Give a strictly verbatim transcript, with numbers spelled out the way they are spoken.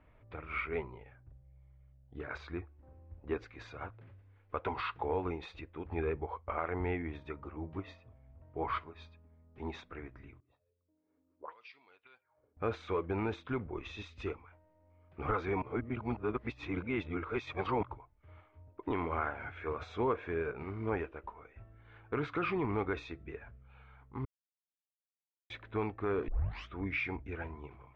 вторжение. Ясли, детский сад, потом школа, институт, не дай бог армия, везде грубость, пошлость и несправедливость. Впрочем, это особенность любой системы. Но разве мой бельгун дадут Сергей ездюльхась в жонку? Понимаю, философия, но я такой. Расскажу немного о себе. К тонко чувствующим и ранимым.